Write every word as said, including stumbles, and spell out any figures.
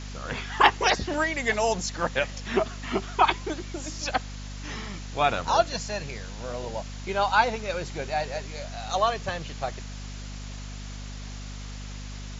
Sorry. I was reading an old script. Whatever. I'll just sit here for a little while. You know, I think that was good. I, I, a lot of times you talk to